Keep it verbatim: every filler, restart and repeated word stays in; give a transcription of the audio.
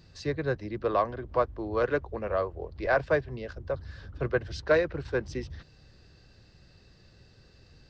seker dat hierdie belangrike pad behoorlik onderhou word. Die R vyfennegentig verbind verskeie provinsies